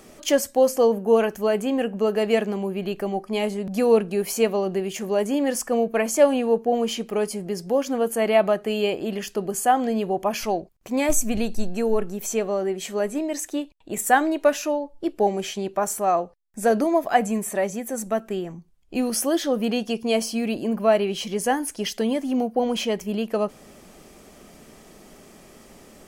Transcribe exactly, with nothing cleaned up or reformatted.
тотчас послал в город Владимир к благоверному великому князю Георгию Всеволодовичу Владимирскому, прося у него помощи против безбожного царя Батыя или чтобы сам на него пошел. Князь великий Георгий Всеволодович Владимирский и сам не пошел, и помощи не послал, задумав один сразиться с Батыем. И услышал великий князь Юрий Ингваревич Рязанский, что нет ему помощи от великого